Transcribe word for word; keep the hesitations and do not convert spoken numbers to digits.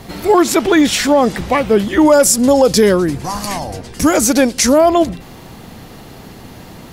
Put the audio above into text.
forcibly shrunk by the U S military. Wow. President Donald